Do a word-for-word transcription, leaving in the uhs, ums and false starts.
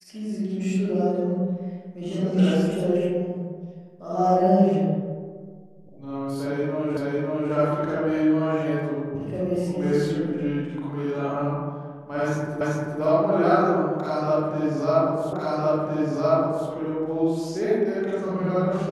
esquisito, misturado. Imagina misturas com uma laranja. Não, isso aí não, isso aí não já fica meio nojento Fica meio comer esse tipo esquisito. de, de comida, aham. Mas, mas dá uma olhada no cardápio deles lá, quando for cardápio deles lá, quando escolher o bolo, certeza que eles vão melhorar.